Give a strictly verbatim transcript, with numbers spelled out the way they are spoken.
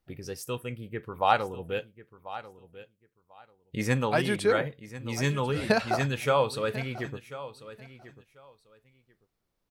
because I still think he could provide a little bit. He could provide a little bit. He's in the league, I do too. Right? He's in the, He's in the league. He's in the show, so I think he could. The show, so I think he could. The show, so I think he could.